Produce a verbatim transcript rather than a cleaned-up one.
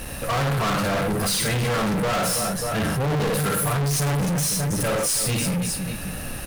Eye contact with a stranger on the bus and hold it for five seconds without speaking.